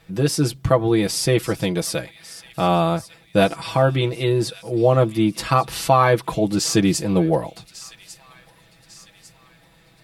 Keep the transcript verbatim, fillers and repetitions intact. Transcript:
this is probably a safer thing to say, uh, that Harbin is one of the top five coldest cities in the world.